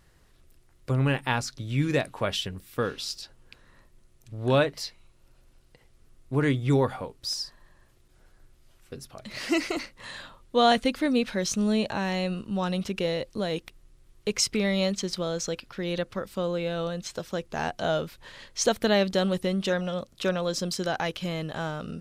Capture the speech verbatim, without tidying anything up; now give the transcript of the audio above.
But I'm going to ask you that question first. What what are your hopes for this podcast? Well, I think for me personally, I'm wanting to get like experience as well as like create a portfolio and stuff like that of stuff that I have done within journal journalism so that I can um,